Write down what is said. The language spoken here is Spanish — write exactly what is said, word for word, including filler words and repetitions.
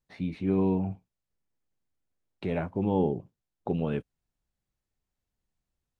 ejercicio que era como, como de